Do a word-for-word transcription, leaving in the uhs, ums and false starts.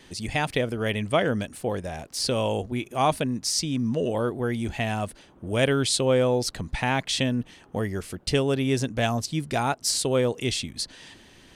You have to have the right environment for that. So we often see more where you have wetter soils, compaction, or your fertility isn't balanced. You've got soil issues.